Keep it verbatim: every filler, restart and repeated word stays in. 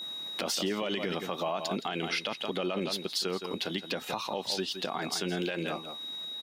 Das jeweilige Referat in einem Stadt- oder Landesbezirk unterliegt der Fachaufsicht der einzelnen Länder.